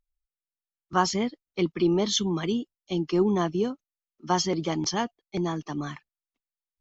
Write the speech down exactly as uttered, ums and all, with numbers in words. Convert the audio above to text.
Va ser el primer submarí en què un avió va ser llançat en alta mar.